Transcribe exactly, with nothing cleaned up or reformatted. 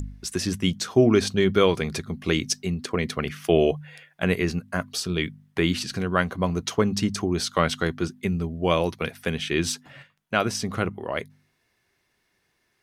This is the tallest new building to complete in twenty twenty-four, and it is an absolute beast. It's going to rank among the twenty tallest skyscrapers in the world when it finishes. Now, this is incredible, right?